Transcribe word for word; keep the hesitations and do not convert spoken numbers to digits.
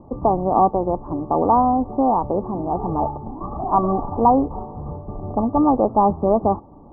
訂閱我哋嘅頻道啦 ，share 俾朋友同埋按 like。咁今日嘅介紹咧就〜